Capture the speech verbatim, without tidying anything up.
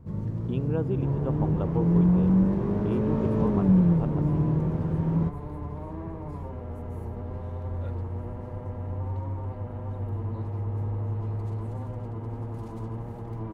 ইংৰাজী লিখিত সংলাপৰ সৈতে এইটো দেশৰ মাতৃভাষাত আছিল।